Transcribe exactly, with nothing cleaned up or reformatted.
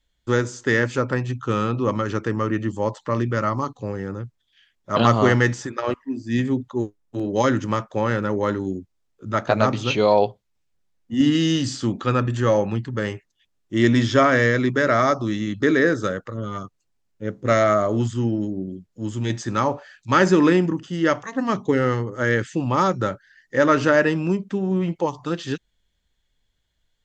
O S T F já está indicando, a ma- já tem maioria de votos para liberar a maconha, né? A maconha Aham. medicinal, inclusive, o, o óleo de maconha, né? O óleo da cannabis, né? Canabidiol. Isso, o canabidiol, muito bem. Ele já é liberado e beleza, é para é para uso, uso medicinal, mas eu lembro que a própria maconha é, fumada, ela já era muito importante